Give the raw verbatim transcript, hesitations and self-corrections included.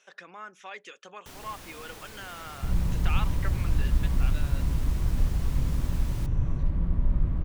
كمان فايت يعتبر خرافي، ولو أن تتعرف كم من البنت على